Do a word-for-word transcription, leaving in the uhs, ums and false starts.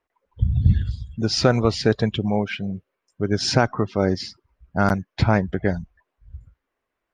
The sun was set into motion with his sacrifice, and time began.